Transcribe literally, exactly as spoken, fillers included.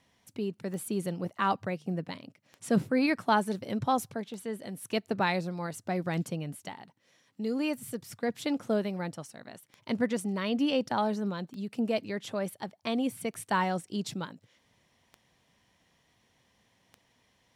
speed for the season without breaking the bank. So free your closet of impulse purchases and skip the buyer's remorse by renting instead. Nuuly is a subscription clothing rental service, and for just ninety-eight dollars a month, you can get your choice of any six styles each month.